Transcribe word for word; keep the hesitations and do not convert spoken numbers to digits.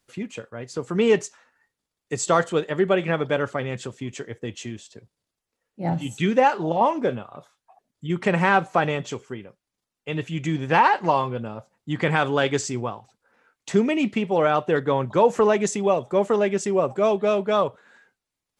future, right? So for me, it's, it starts with everybody can have a better financial future if they choose to. Yes. If you do that long enough, you can have financial freedom. And if you do that long enough, you can have legacy wealth. Too many people are out there going, go for legacy wealth, go for legacy wealth, go, go, go.